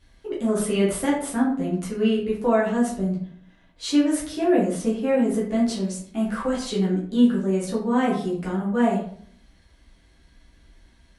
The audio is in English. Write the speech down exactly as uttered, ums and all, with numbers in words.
Ilse had said something to eat before her husband. She was curious to hear his adventures and questioned him eagerly as to why he had gone away.